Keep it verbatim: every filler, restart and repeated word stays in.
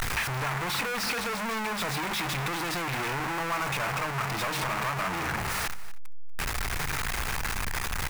¿Vos crees que esos niños así chiquitos de ese video no van a quedar traumatizados para toda la vida?